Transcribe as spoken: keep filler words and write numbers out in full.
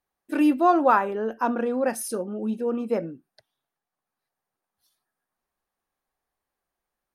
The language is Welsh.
Difrifol wael am ryw reswm wyddwn i ddim.